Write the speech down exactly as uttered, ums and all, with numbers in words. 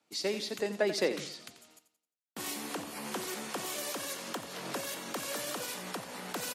seis setenta y seis.